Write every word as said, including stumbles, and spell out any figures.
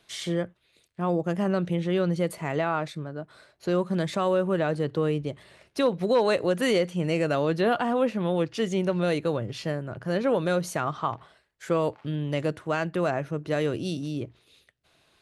吃，然后我会看他们平时用那些材料啊什么的，所以我可能稍微会了解多一点。就不过我我自己也挺那个的，我觉得哎，为什么我至今都没有一个纹身呢？可能是我没有想好说，嗯，哪个图案对我来说比较有意义。